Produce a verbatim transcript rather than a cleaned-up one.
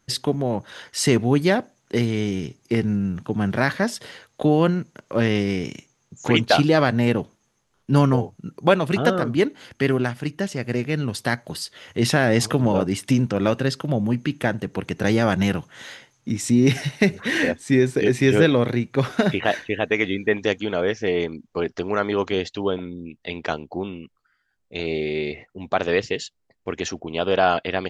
es como cebolla eh, en, como en rajas con, eh, con Frita. chile habanero. No, no. Oh. Bueno, frita Ah, también, pero la frita se agrega en los tacos. Esa es como ah, distinto. La otra es como muy picante porque trae habanero. Y sí, ya. sí es, Yo, sí es yo, de lo rico. fija- fíjate que yo intenté aquí una vez, eh, porque tengo un amigo que estuvo en, en Cancún eh, un par de veces, porque su cuñado era, era